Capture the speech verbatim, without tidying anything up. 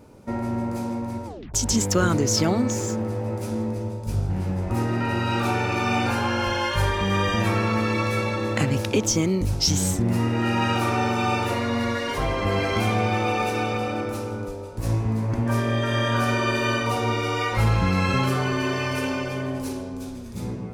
Petite histoire de science. Avec Étienne Gis.